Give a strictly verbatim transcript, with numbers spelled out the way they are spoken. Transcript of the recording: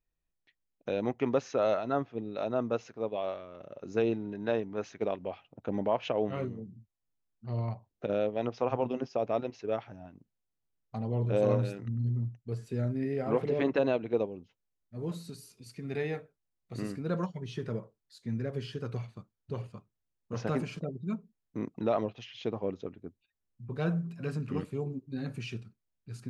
آه، ممكن بس انام في ال- انام بس كده بع- زي النايم بس كده على البحر، لكن ما بعرفش اعوم يعني. ايوه. اه. آه، فانا بصراحه برضو نفسي اتعلم سباحه يعني. انا برضو بصراحه آه، مستني، بس يعني ايه، عارف رحت اللي فين هو. تاني قبل كده برضو؟ بص، اس- اسكندريه. بس امم. اسكندريه بروحها في الشتاء بقى، اسكندريه في الشتاء تحفه تحفه. بس رحتها في اكيد. الشتاء قبل كده. مم، لا ما رحتش الشتاء خالص قبل كده. بجد لازم تروح مم. في يوم من الايام في الشتاء.